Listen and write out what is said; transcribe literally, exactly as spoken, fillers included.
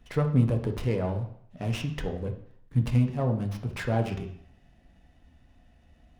struck me that the tale, as she told it, contained elements of tragedy.